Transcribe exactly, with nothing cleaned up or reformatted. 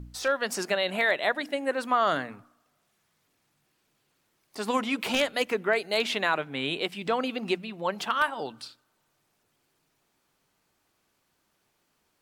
servants is going to inherit everything that is mine. He says, Lord, you can't make a great nation out of me if you don't even give me one child.